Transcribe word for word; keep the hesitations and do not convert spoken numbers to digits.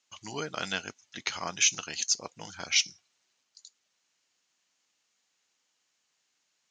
Nur in einer republikanischen Rechtsordnung herrschen.